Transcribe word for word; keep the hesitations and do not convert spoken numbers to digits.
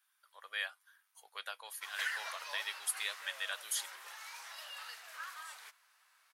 Ordea, jokoetako finaleko partaide guztiak menderatu zituen.